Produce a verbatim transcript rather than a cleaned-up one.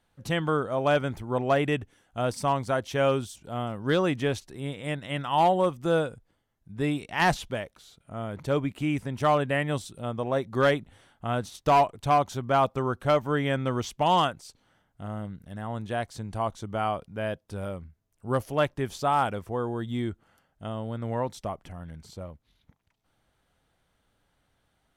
September eleventh related uh, songs I chose, uh, really just in in all of the the aspects. Uh, Toby Keith and Charlie Daniels, uh, the late great, uh, st- talks about the recovery and the response, um, and Alan Jackson talks about that uh, reflective side of where were you uh, when the world stopped turning. So.